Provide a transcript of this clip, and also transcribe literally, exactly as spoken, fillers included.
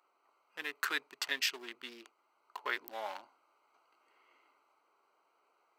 and it could potentially be quite long.